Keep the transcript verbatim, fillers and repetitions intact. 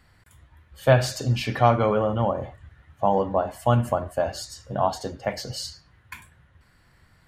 Fest in Chicago, Illinois, followed by Fun Fun Fest in Austin, Texas.